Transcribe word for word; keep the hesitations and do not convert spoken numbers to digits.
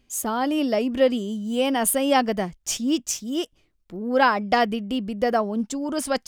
ಸಾಲಿ ಲೈಬ್ರರಿ ಏನ್ ಅಸೈಯಾಗದ ಛೀ ಛೀ, ಪೂರಾ ಅಡ್ಡಾದಿಡ್ಡಿ ಬಿದ್ದದ ಒಂಚೂರೂ ಸ್ವಚ್ಛ್.